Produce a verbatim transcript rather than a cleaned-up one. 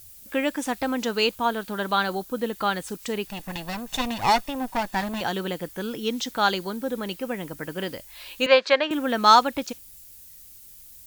கிழக்கு சட்டமன்ற வேட்பாளர் தொடர்பான ஒப்புதலுக்கான சுற்றறிக்கை படிவம் சென்னை அதிமுக தலைமை அலுவலகத்தில் இன்று காலை ஒன்பது மணிக்கு வழங்கப்படுகிறது. இதை சென்னையில் உள்ள மாவட்ட